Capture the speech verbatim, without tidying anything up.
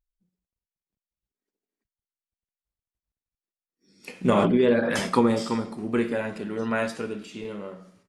No, lui era, come, come Kubrick, era anche lui un maestro del cinema.